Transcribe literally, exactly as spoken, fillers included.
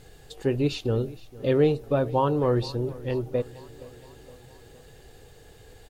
Traditional, arranged by Van Morrison and Betty.